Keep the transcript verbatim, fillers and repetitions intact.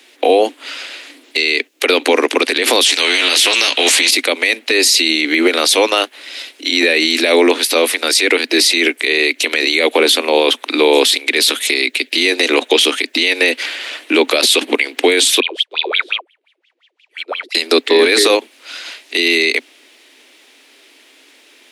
o eh, perdón, por, por teléfono si no vive en la zona, o físicamente si vive en la zona, y de ahí le hago los estados financieros, es decir, que, que me diga cuáles son los, los ingresos que, que tiene, los costos que tiene, los gastos por impuestos, teniendo todo eso, eh,